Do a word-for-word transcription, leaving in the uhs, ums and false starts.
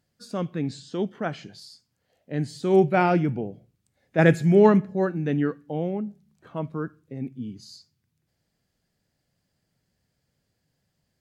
something so precious and so valuable that it's more important than your own comfort and ease.